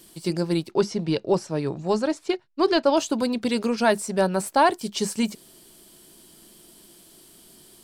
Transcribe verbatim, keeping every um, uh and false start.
будете говорить о себе, о своем возрасте, но для того, чтобы не перегружать себя на старте, числить